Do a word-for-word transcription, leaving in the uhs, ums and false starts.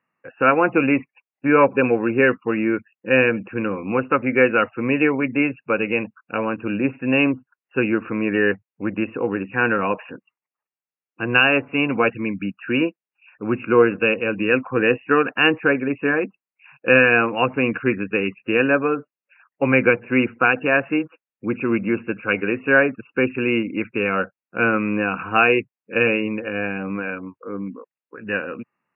So I want to list few of them over here for you um, to know. Most of you guys are familiar with this, but again, I want to list the names so you're familiar with these over-the-counter options. Niacin, vitamin B three, which lowers the L D L cholesterol and triglycerides, um, also increases the H D L levels. Omega three fatty acids, which reduce the triglycerides, especially if they are um, high uh, in um, um, um, the